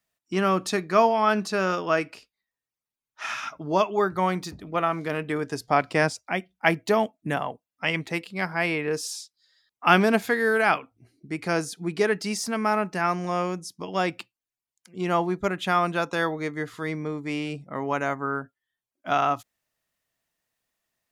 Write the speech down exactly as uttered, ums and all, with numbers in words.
you know, to go on to like what we're going to, what I'm going to do with this podcast, I, I don't know. I am taking a hiatus. I'm going to figure it out because we get a decent amount of downloads, but like, you know, we put a challenge out there. We'll give you a free movie or whatever. Uh,